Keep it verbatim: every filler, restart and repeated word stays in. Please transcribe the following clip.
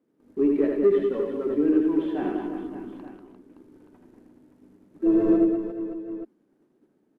we get this sort of a beautiful sound.